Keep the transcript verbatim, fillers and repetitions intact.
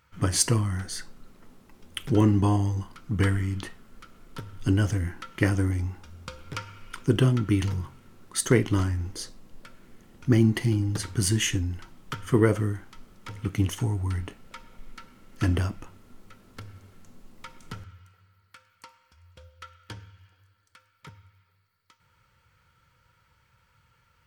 by stars. One ball buried, another gathering. The dung beetle, straight lines, maintains position, forever looking forward and up.